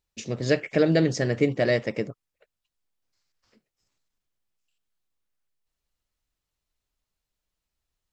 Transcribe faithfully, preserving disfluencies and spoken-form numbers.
مش متذكر الكلام ده، من سنتين ثلاثة كده.